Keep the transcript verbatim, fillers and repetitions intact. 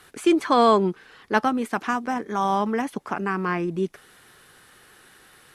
สิ้นเชิงแล้วก็มีสภาพแวดล้อมและสุขอนามัยดี